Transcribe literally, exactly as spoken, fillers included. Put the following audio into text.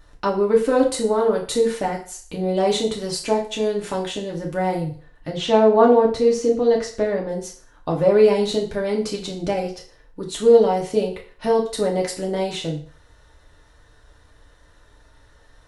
I will refer to one or two facts in relation to the structure and function of the brain, and show one or two simple experiments of very ancient parentage and date, which will, I think, help to an explanation.